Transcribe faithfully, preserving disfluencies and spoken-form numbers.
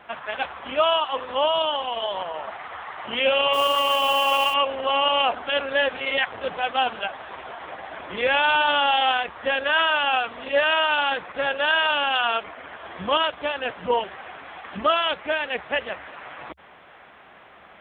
يا الله يا الله ما الذي يحدث أمامنا؟ يا سلام يا سلام، ما كانت جول، ما كانت هدف.